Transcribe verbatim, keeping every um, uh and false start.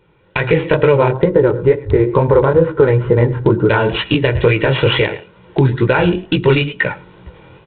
Aquesta prova té per objecte comprovar els coneixements culturals i d'actualitat social, cultural i política.